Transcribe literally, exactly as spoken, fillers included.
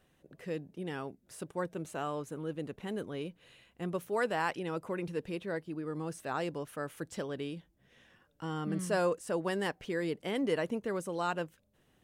could, you know, support themselves and live independently. And before that, you know, according to the patriarchy, we were most valuable for fertility. Um, mm. And so so when that period ended, I think there was a lot of